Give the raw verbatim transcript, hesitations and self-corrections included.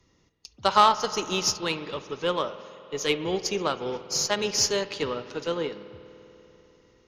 The heart of the east wing of the villa is a multi-level, semicircular pavilion.